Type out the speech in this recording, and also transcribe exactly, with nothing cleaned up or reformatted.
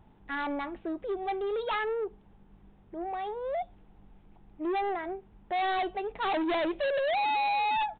อ่านหนังสือพิมพ์วันนี้หรือยังรู้ไหมเรื่องนั้นกลายเป็นข่าวใหญ่ซะแล้ว